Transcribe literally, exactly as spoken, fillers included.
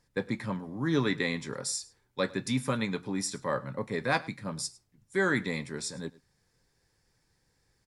that become really dangerous, like the defunding the police department. Okay, that becomes very dangerous, and it